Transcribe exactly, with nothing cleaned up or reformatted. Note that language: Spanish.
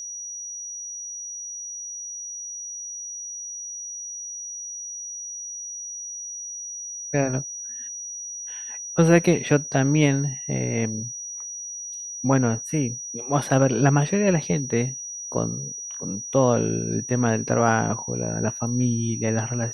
Claro. O sea que yo también, eh, bueno, sí, vamos a ver, la mayoría de la gente con, con todo el tema del trabajo, la, la familia, las relaciones,